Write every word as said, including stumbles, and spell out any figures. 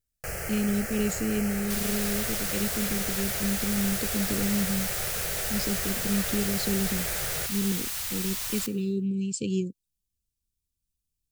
Eh, no me parece nada raro que tú quieras compartir de pronto un momento contigo mismo. No sé, estar tranquilo, solo, o sea, normal. Ahora que se lo hago muy seguido.